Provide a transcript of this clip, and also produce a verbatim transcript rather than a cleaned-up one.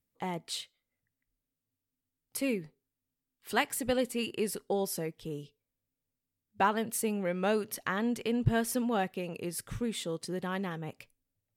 edge. Two, flexibility is also key. Balancing remote and in-person working is crucial to the dynamic.